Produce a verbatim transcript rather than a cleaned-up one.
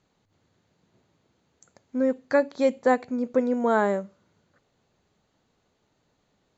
ну и как я так не понимаю